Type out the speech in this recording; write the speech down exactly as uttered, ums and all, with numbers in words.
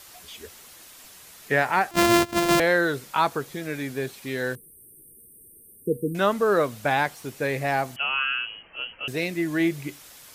this year. Yeah, I, there's opportunity this year. But the number of backs that they have, as Andy Reid